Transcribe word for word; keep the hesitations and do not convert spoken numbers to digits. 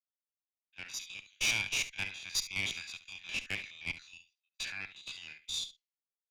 There is no church benefits users of published regularly called alternate times.